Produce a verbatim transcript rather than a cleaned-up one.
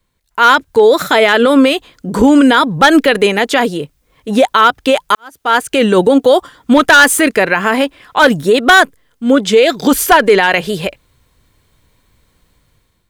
आपको ख़यालों में घूमना बंद कर देना चाहिए। ये आपके आसपास के लोगों को मुतासिर कर रहा है और ये बात मुझे गुस्सा दिला रही है।